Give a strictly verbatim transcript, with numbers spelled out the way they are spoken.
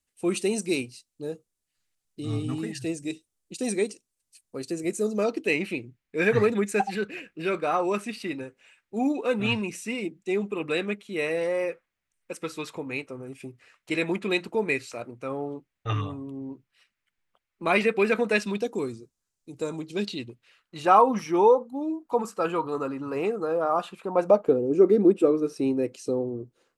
foi o Steins Gate, né? E ah, não conheço. Steins Gate, Steins Gate, o Steins Gate é um dos maiores que tem, enfim. Eu recomendo muito você jogar ou assistir, né? O anime ah. em si tem um problema que é... As pessoas comentam, né? Enfim, que ele é muito lento no começo, sabe? Então... Uhum. Hum, mas depois acontece muita coisa. Então é muito divertido. Já o jogo, como você tá jogando ali lendo, né? Eu acho que fica mais bacana. Eu joguei muitos jogos assim, né? Que são